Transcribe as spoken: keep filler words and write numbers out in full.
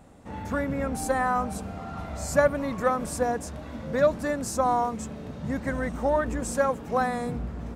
Premium sounds, seventy drum sets, built-in songs. You can record yourself playing.